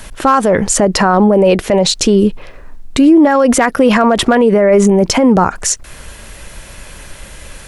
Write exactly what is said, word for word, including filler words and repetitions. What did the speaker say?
"Father," said Tom when they had finished tea, "do you know exactly how much money there is in the tin box?"